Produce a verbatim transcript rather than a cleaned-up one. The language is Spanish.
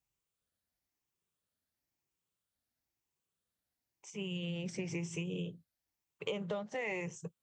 Sí, sí, sí, sí. Entonces,